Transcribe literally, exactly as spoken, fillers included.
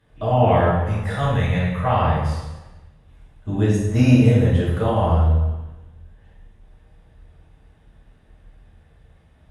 are becoming in Christ, who is the image of God.